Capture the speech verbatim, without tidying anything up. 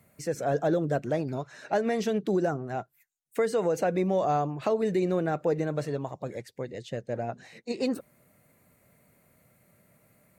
along that line, no? I'll mention two lang. Uh, first of all, sabi mo, um, how will they know na pwede na ba sila makapag-export, et cetera. In